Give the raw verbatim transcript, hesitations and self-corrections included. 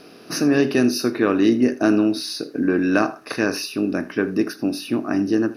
La North American Soccer League annonce le la création d'un club d'expansion à Indianapolis.